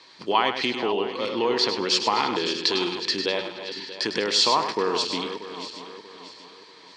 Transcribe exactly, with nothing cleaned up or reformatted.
why people, uh, lawyers have responded to, to that, to their softwares be